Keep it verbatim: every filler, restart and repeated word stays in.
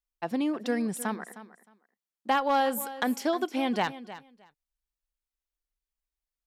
revenue during the summer. That was until the pandemic.